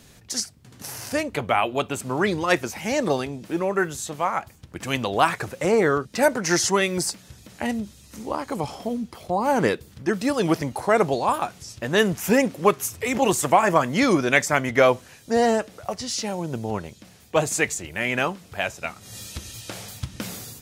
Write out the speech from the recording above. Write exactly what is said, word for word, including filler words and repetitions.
Just think about what this marine life is handling in order to survive. Between the lack of air, temperature swings, and lack of a home planet, they're dealing with incredible odds. And then think what's able to survive on you the next time you go, nah, I'll just shower in the morning. By sixty, now you know, pass it on.